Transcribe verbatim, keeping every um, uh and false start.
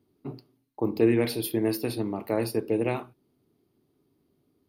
Conté diverses finestres emmarcades de pedra.